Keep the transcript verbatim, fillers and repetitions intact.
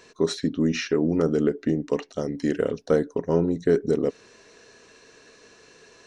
costituisce una delle più importanti realtà economiche della